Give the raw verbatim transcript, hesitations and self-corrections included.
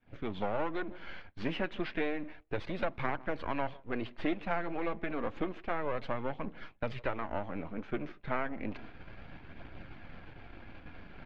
dafür sorgen, sicherzustellen, dass dieser Parkplatz auch noch, wenn ich zehn Tage im Urlaub bin oder fünf Tage oder zwei Wochen, dass ich danach auch in, noch in fünf Tagen in